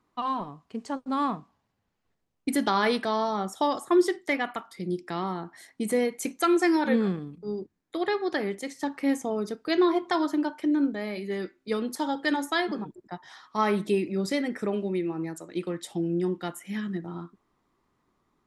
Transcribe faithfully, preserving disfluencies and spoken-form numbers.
아, 괜찮아. 이제 나이가 서, 삼십 대가 딱 되니까 이제 직장 생활을 음, 그래도 또래보다 일찍 시작해서 이제 꽤나 했다고 생각했는데 이제 연차가 꽤나 쌓이고 음. 나니까 아, 이게 요새는 그런 고민 많이 하잖아. 이걸 정년까지 해야 되나.